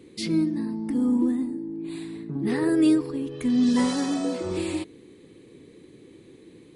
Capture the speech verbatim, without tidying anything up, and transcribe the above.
是那个吻，那年会更冷。